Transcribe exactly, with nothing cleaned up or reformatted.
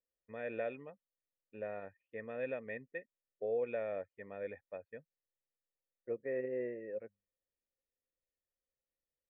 Gema del alma, la gema de la mente o la gema del espacio. Creo que re-